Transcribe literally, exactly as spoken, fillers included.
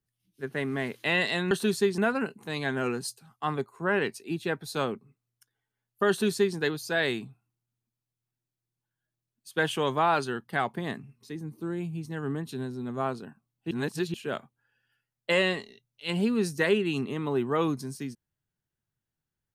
that they made. And, and first two seasons, another thing I noticed on the credits, each episode, first two seasons, they would say, Special Advisor Kal Penn. Season three, he's never mentioned as an advisor. He's in this, this show. And and he was dating Emily Rhodes in season